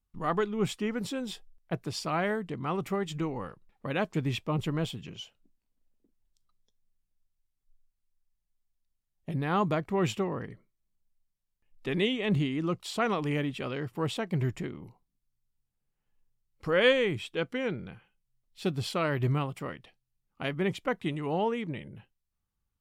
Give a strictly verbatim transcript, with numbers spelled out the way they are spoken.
Robert Louis Stevenson's At the Sire de Malétroit's Door, right after these sponsor messages. And now back to our story. Denis and he looked silently at each other for a second or two. "Pray, step in," said the Sire de Malétroit. "I have been expecting you all evening."